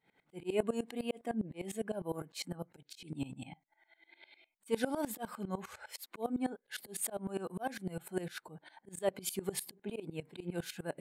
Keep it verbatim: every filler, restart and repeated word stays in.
требуя при этом безоговорочного подчинения. Тяжело вздохнув, вспомнил, что самую важную флешку с записью выступления, принесшего